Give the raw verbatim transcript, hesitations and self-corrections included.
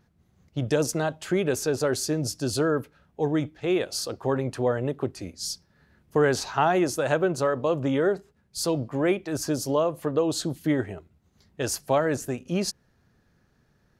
He does not treat us as our sins deserve or repay us according to our iniquities. For as high as the heavens are above the earth, so great is His love for those who fear Him. As far as the east